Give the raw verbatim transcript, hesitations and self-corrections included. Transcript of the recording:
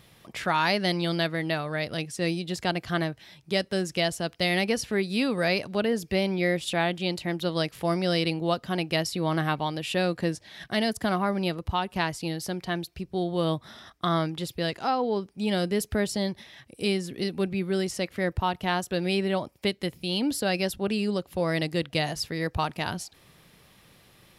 try, then you'll never know, right? Like, so you just got to kind of get those guests up there. And I guess for you, right, what has been your strategy in terms of like formulating what kind of guests you want to have on the show? Because I know it's kind of hard when you have a podcast. You know, sometimes people will um, just be like, oh, well, you know, this person is it would be really sick for your podcast, but maybe they don't fit the theme. So I guess what do you look for in a good guest for your podcast?